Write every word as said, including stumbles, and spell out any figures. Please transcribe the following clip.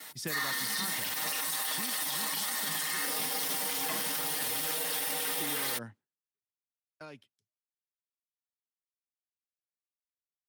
you said about these contracts. These, these contracts were like